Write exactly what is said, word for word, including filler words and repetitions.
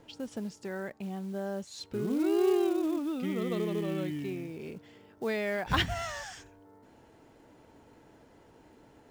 The sinister and the spooky, where I